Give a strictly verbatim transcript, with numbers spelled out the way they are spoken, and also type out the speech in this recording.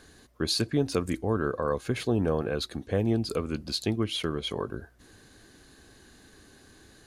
Recipients of the Order are officially known as Companions of the Distinguished Service Order.